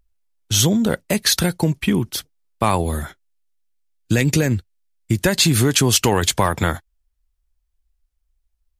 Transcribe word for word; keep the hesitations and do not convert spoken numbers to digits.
Zonder extra compute power. Lenklen, Hitachi Virtual Storage Partner.